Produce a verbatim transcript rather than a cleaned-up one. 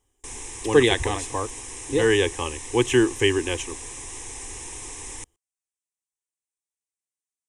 It's a pretty iconic park. Yep. Very iconic. What's your favorite national?